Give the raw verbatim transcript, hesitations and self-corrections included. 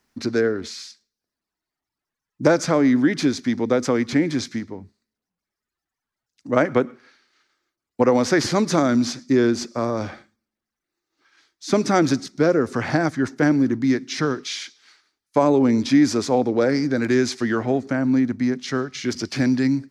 to theirs. That's how he reaches people. That's how he changes people. Right? But what I want to say sometimes is, uh, sometimes it's better for half your family to be at church following Jesus all the way than it is for your whole family to be at church just attending.